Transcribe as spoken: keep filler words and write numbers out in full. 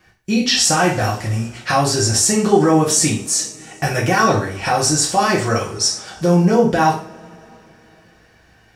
Each side balcony houses a single row of seats, and the gallery houses five rows, though no balcony